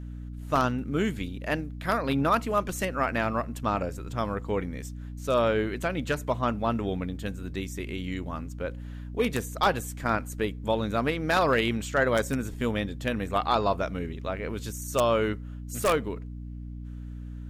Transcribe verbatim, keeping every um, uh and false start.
fun movie, and currently ninety-one percent right now on Rotten Tomatoes at the time of recording this, so it's only just behind Wonder Woman in terms of the D C E U ones, but we just, I just can't speak volumes. I mean, Mallory, even straight away, as soon as the film ended, turned to me, he's like, I love that movie, like, it was just so, so good.